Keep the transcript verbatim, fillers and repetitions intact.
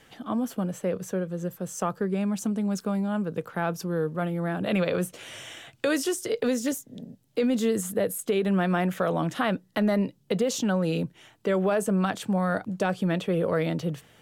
I almost want to say it was sort of as if a soccer game or something was going on, but the crabs were running around. Anyway, it was it was just it was just images that stayed in my mind for a long time. And then additionally, there was a much more documentary-oriented